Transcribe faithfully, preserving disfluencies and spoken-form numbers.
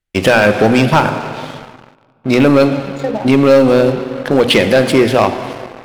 你在伯明翰，你能不能你能不能跟我简单介绍